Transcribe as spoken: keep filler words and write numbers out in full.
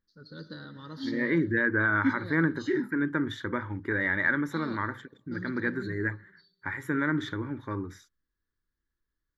مسلسلات ما اعرفش. هي ايه ده ده حرفيا انت تحس ان انت مش شبههم كده، يعني انا مثلا ما اه اعرفش أعيش في مكان بالظبط بجد كده. زي ده. هحس ان انا مش شبههم خالص.